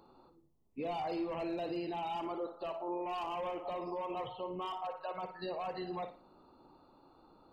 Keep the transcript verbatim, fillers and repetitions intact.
يا أيها الذين آمنوا اتقوا الله ولتنظر نفس ما قدمت لغد